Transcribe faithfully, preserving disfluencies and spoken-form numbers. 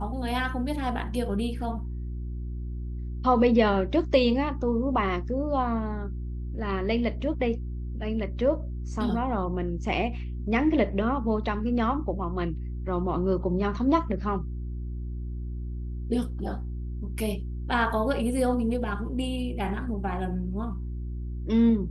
người ha, không biết hai bạn kia có đi không? Thôi bây giờ trước tiên á tôi với bà cứ ờ, là lên lịch trước đi, lên lịch trước, Ờ, xong đó rồi mình sẽ nhắn cái lịch đó vô trong cái nhóm của bọn mình, rồi mọi người cùng nhau thống nhất được không? được được, ok. Bà có gợi ý gì không? Hình như bà cũng đi Đà Nẵng một vài lần đúng không? Ừ.